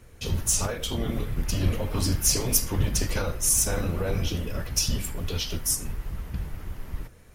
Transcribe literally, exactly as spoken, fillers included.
Zeitungen, die den Oppositionspolitiker Sam Rainsy aktiv unterstützen.